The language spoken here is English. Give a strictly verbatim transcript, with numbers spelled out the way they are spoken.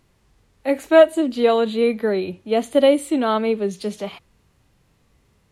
Experts of geology agree, yesterday's tsunami was just a